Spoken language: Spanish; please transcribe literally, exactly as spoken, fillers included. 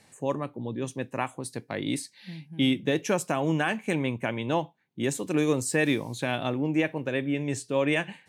forma como Dios me trajo a este país. Uh-huh. Y de hecho hasta un ángel me encaminó. Y eso te lo digo en serio. O sea, algún día contaré bien mi historia